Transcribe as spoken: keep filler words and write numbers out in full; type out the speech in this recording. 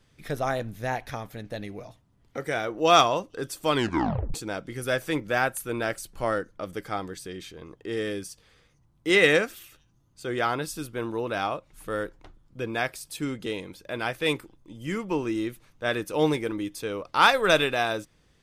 because I am that confident that he will. Okay, well, it's funny to mention that because I think that's the next part of the conversation is if, so Giannis has been ruled out for the next two games, and I think you believe that it's only going to be two. I read it as